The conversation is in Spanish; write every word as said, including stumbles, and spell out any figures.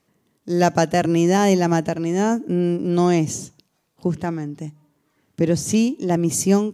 la paternidad y la maternidad no es, justamente. Pero sí la misión